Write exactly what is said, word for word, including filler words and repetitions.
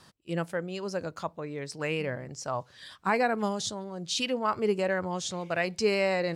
You know, for me, it was like a couple of years later. And so I got emotional and she didn't want me to get her emotional, but I did. And